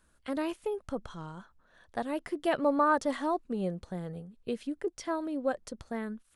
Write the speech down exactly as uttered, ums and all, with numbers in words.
And I think, Papa, that I could get Mama to help me in planning if you could tell me what to plan